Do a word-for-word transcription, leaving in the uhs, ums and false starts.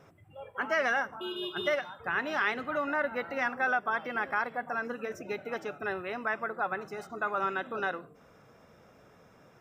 అంతే కదా, అంతే. కానీ ఆయన కూడా ఉన్నారు గట్టిగా వెనకాల పార్టీ నా కార్యకర్తలు అందరూ గెలిచి గట్టిగా చెప్తున్నారు, నువ్వేం భయపడకు అవన్నీ చేసుకుంటా పోదాం అన్నట్టు ఉన్నారు.